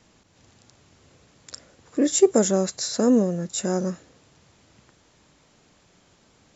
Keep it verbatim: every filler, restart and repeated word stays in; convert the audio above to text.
включи пожалуйста с самого начала